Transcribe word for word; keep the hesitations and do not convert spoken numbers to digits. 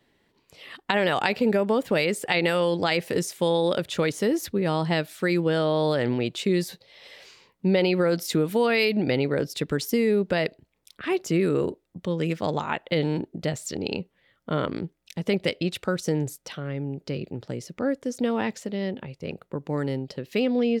I don't know. I can go both ways. I know life is full of choices. We all have free will and we choose many roads to avoid, many roads to pursue. But I do believe a lot in destiny. Um, I think that each person's time, date, and place of birth is no accident. I think we're born into families